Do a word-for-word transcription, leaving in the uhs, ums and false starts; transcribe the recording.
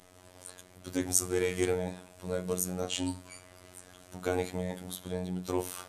Опитахме се да реагираме по най-бързия начин. Поканихме господин Димитров